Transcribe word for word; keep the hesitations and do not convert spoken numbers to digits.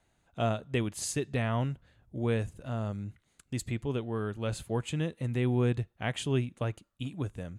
uh, they would sit down with um, these people that were less fortunate, and they would actually like eat with them.